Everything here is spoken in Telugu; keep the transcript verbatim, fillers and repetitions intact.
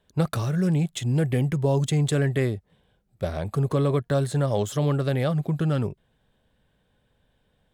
నా కారులోని చిన్న డెంట్ బాగు చేయించాలంటే బ్యాంకును కొల్లగొట్టాల్సిన అవసరం ఉండదనే అనుకుంటున్నాను.